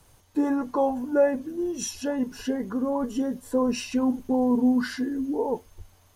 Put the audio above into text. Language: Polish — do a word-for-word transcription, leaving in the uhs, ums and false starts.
"Tylko w najbliższej przegrodzie coś się poruszyło."